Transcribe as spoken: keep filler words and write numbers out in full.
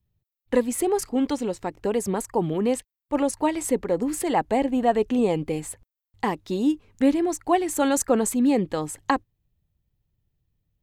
Revisemos juntos los factores más comunes por los cuales se produce la pérdida de clientes. Aquí veremos cuáles son los conocimientos,